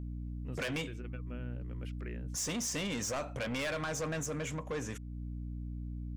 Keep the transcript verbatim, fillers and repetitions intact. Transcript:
Não para mim a mesma, a mesma experiência. Sim, sim, exato. Para mim era mais ou menos a mesma coisa.